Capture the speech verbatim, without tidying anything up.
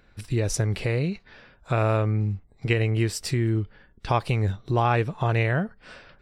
the S M K, um, getting used to talking live on air.